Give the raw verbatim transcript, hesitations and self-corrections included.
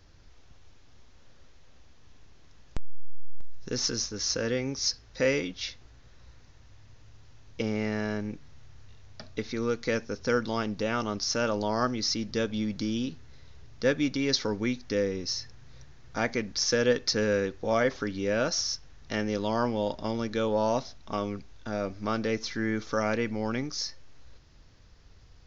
This is the settings page, and if you look at the third line down on set alarm, you see W D. W D is for weekdays. I could set it to Y for yes, and the alarm will only go off on uh, Monday through Friday mornings.